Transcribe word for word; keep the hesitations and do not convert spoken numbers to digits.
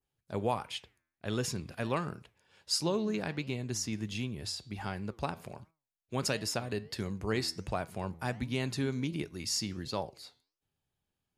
I watched. I listened. I learned. Slowly, I began to see the genius behind the platform. Once I decided to embrace the platform, I began to immediately see results.